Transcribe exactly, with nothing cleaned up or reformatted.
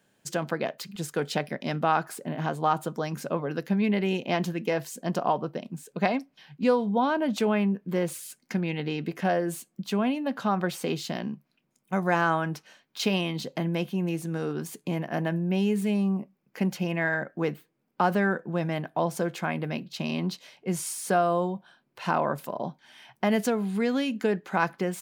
don't forget to just go check your inbox, and it has lots of links over to the community and to the gifts and to all the things, okay? You'll want to join this community because joining the conversation around change and making these moves in an amazing container with other women also trying to make change is so powerful. And it's a really good practice